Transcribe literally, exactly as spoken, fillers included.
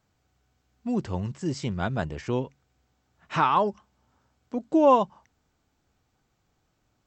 牧童自信满满的说：好，不过……